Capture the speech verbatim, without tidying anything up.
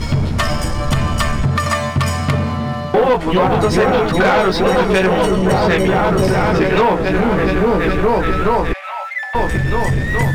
Novo, novo, tô saindo claro, se não prefere um semi. Terminou? Terminou? Terminou? Terminou? Terminou?